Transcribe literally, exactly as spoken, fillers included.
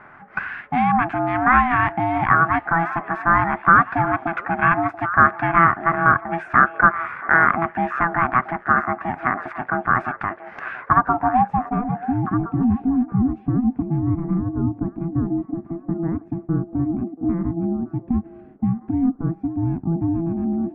Iemetņiem mājā laikojas pasaulē pati, letničku neamnestika tira vrlo visoko napisao ga je dakle poznati francuski kompozitor. Ova kompozicija sljedeći